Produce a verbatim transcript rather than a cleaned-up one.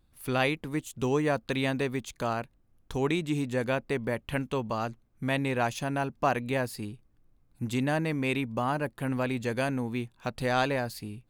Flight ਵਿੱਚ ਦੋ ਯਾਤਰੀਆਂ ਦੇ ਵਿਚਕਾਰ ਥੋੜ੍ਹੀ ਜਿਹੀ ਜਗ੍ਹਾ 'ਤੇ ਬੈਠਣ ਤੋਂ ਬਾਅਦ ਮੈਂ ਨਿਰਾਸ਼ਾ ਨਾਲ ਭਰ ਗਿਆ ਸੀ, ਜਿਨ੍ਹਾਂ ਨੇ ਮੇਰੀ ਬਾਂਹ ਰੱਖਣ ਵਾਲੀ ਜਗ੍ਹਾ ਨੂੰ ਵੀ ਹਥਿਆ ਲਿਆ ਸੀ।